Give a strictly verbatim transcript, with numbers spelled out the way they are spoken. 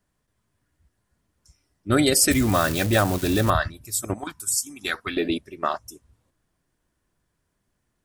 Noi esseri umani abbiamo delle mani che sono molto simili a quelle dei primati.